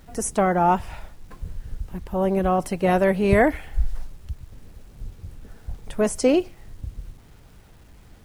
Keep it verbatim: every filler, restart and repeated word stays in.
To start off by pulling it all together here. Twisty.